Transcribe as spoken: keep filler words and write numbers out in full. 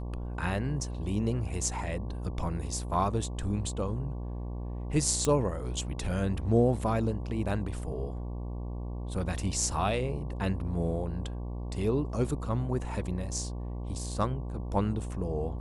and, leaning his head upon his father's tombstone, his sorrows returned more violently than before, so that he sighed and mourned, till, overcome with heaviness, he sunk upon the floor